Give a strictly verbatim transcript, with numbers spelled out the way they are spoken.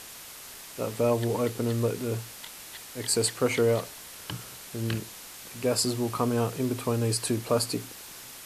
that valve will open and let the excess pressure out, and the gases will come out in between these two plastic